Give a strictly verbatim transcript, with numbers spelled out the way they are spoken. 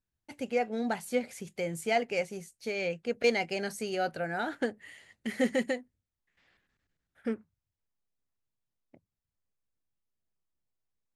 te queda como un vacío existencial que decís, che, qué pena que no sigue otro, ¿no?